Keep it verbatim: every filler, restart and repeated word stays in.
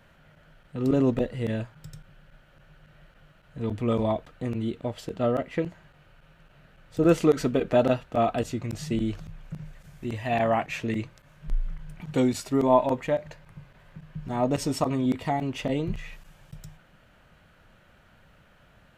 a little bit here, it'll blow up in the opposite direction. So this looks a bit better, but as you can see, the hair actually goes through our object. Now this is something you can change.